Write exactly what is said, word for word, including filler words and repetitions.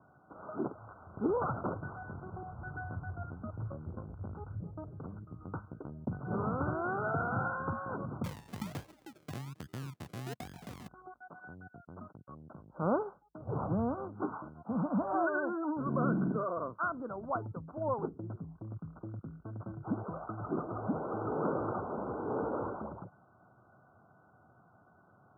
Huh? I'm gonna wipe the floor with you.